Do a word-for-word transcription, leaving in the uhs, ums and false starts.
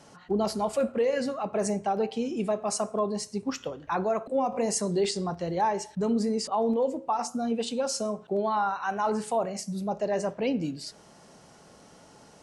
O nacional foi preso, apresentado aqui e vai passar por audiência de custódia. Agora, com a apreensão destes materiais, damos início a um novo passo na investigação, com a análise forense dos materiais apreendidos.